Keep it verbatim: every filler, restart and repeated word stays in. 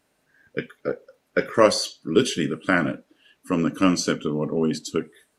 a, a, across literally the planet, from the concept of what always took